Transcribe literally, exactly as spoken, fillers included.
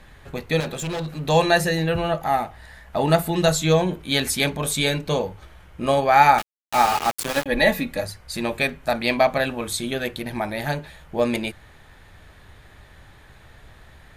cuestión. Entonces uno dona ese dinero a, a una fundación y el cien por ciento no va a acciones benéficas, sino que también va para el bolsillo de quienes manejan o administran